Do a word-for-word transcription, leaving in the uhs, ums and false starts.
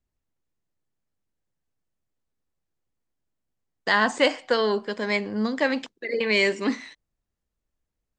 Acertou, que eu também nunca me quebrei mesmo.